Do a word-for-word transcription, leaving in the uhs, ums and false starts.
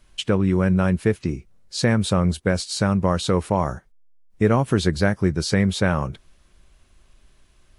W N nine fifty, Samsung's best soundbar so far. It offers exactly the same sound,